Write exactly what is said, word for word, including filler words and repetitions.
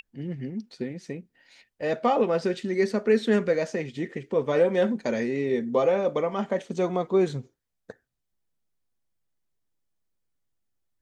Uhum, sim, sim. É, Paulo, mas eu te liguei só pra isso mesmo, pegar essas dicas. Pô, valeu mesmo, cara. E bora, bora marcar de fazer alguma coisa.